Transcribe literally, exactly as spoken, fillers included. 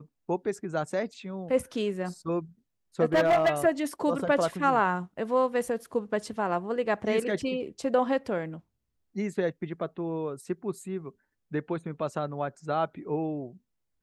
vou pesquisar certinho Pesquisa. sobre, Eu sobre até vou ver se eu a descubro situação de pra falar te com o juiz. falar. Eu vou ver se eu descubro pra te falar. Vou ligar pra Isso ele que e eu ia te pedir. te, te dou um retorno. Isso, eu ia te pedir pra tu, se possível, depois tu me passar no WhatsApp ou